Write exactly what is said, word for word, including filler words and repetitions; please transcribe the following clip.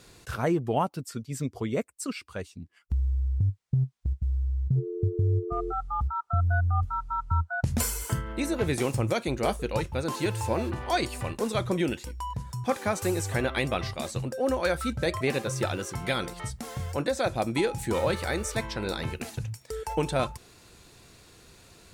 drei Worte zu diesem Projekt zu sprechen. Diese Revision von Working Draft wird euch präsentiert von euch, von unserer Community. Podcasting ist keine Einbahnstraße und ohne euer Feedback wäre das hier alles gar nichts. Und deshalb haben wir für euch einen Slack-Channel eingerichtet. Unter